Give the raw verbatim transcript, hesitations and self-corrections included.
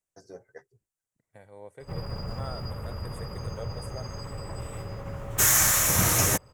ازاي الحاجات دي؟ هو فكرة إن أنا دخلت في سكة الراب أصلا.